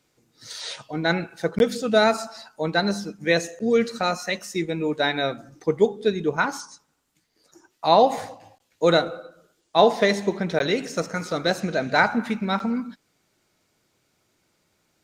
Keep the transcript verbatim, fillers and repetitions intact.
Und dann verknüpfst du das und dann wäre es ultra sexy, wenn du deine Produkte, die du hast, auf oder auf Facebook hinterlegst. Das kannst du am besten mit einem Datenfeed machen.